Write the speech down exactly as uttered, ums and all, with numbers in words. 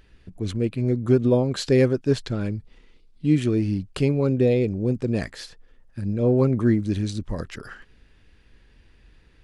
was making a good long stay of it this time. Usually he came one day and went the next, and no one grieved at his departure.